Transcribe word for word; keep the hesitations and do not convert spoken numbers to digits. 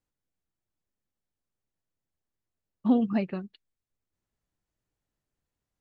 Oh my God.